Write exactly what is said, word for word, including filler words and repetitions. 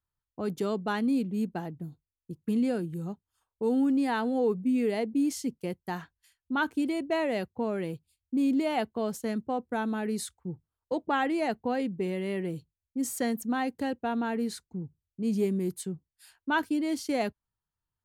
ọjà ọba ní ìlú Ìbàdàn ìpínlẹ̀ Ọ̀yọ́. Òun ni àwọn òbí rẹ̀ bí sí kẹta. Mákindé bẹ̀rẹ̀ ẹ̀kọ́ rẹ̀ ní ilé ẹ̀kọ́ Saint Paul Primary School. Ó parí ẹ̀kọ́ ìbẹ̀rẹ̀ rẹ̀ ní Saint Michael Primary School ní Yemẹtu. Mákindé ṣe ẹ̀kọ́